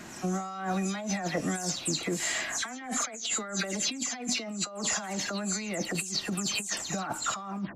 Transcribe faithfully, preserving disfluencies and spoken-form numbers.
Raw, we might have it in Rusty too. I'm not quite sure, but if you type in bow tie filigree at the beads for boutiques dot com,